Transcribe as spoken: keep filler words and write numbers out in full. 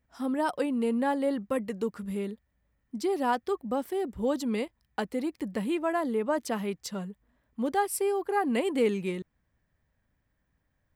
हमरा ओहि नेना लेल बड्ड दुख भेल जे रातुक बफे भोजमे अतिरिक्त दही वड़ा लेबय चाहैत छल मुदा से ओकरा नहि देल गेल।